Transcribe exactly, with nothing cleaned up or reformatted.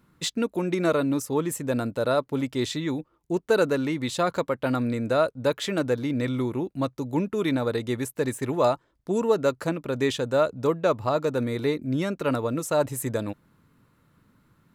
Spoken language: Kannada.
ವಿಷ್ಣುಕುಂಡಿನರನ್ನು ಸೋಲಿಸಿದ ನಂತರ ಪುಲಿಕೇಶಿಯು ಉತ್ತರದಲ್ಲಿ ವಿಶಾಖಪಟ್ಟಣಂನಿಂದ ದಕ್ಷಿಣದಲ್ಲಿ ನೆಲ್ಲೂರು ಮತ್ತು ಗುಂಟೂರಿನವರೆಗೆ ವಿಸ್ತರಿಸಿರುವ ಪೂರ್ವ ದಖ್ಖನ್ ಪ್ರದೇಶದ ದೊಡ್ಡ ಭಾಗದ ಮೇಲೆ ನಿಯಂತ್ರಣವನ್ನು ಸಾಧಿಸಿದನು.